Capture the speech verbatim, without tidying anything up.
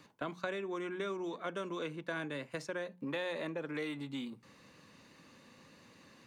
Tamxarit woni lewru adandu e hitande hesre nde e nder leydi ndi